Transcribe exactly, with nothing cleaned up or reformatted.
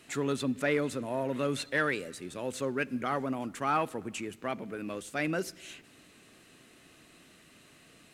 Naturalism fails in all of those areas. He's also written Darwin on Trial, for which he is probably the most famous.